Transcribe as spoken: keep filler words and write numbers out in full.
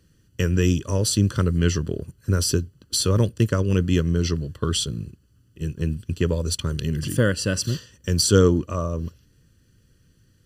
and they all seemed kind of miserable. And I said, so I don't think I want to be a miserable person and, and give all this time and energy. Fair assessment. And so um,